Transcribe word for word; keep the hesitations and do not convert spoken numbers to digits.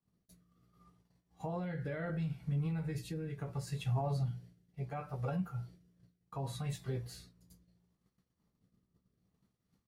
Roller derby, menina vestida de capacete rosa, regata branca, calções pretos.